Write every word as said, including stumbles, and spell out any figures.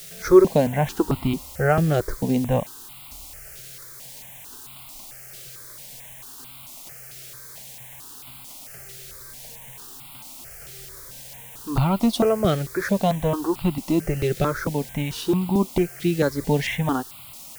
শুরু করেন রাষ্ট্রপতি রামনাথ কোবিন্দ। ভারতে চলমান কৃষক আন্দোলন রুখে দিতে দিল্লির পার্শ্ববর্তী সিঙ্গুর টেকরি গাজীপুর সীমানা